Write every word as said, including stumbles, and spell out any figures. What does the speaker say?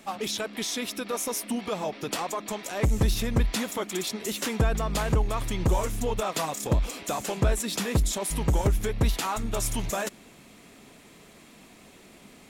Ich schreib Geschichte, das hast du behauptet, aber kommt eigentlich hin mit dir verglichen. Ich kling deiner Meinung nach wie ein Golfmoderator. Davon weiß ich nichts, schaust du Golf wirklich an, dass du weißt